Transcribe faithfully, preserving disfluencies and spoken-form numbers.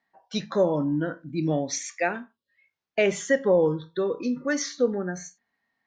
Tikhon di Mosca è sepolto in questo monastero.